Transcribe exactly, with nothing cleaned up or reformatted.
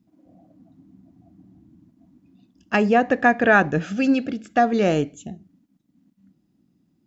а я то как рада вы не представляете